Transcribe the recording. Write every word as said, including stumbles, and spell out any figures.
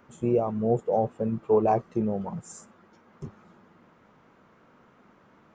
three are most often prolactinomas.